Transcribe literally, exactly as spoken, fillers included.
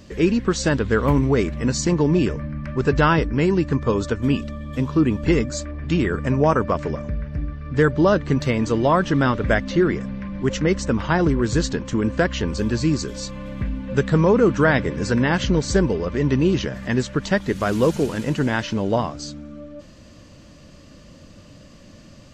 eighty percent of their own weight in a single meal, with a diet mainly composed of meat, including pigs, deer and water buffalo. Their blood contains a large amount of bacteria, which makes them highly resistant to infections and diseases. The Komodo dragon is a national symbol of Indonesia and is protected by local and international laws.